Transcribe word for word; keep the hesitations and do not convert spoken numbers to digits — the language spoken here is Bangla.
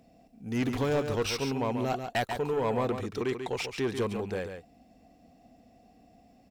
নির্ভয়া ধর্ষণ মামলা এখনো আমার ভেতরে কষ্টের জন্ম দেয়।